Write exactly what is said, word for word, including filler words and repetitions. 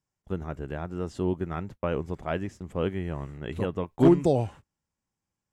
drin hatte. Der hatte das so genannt bei unserer dreißigsten Folge hier. Und hier der Gunther.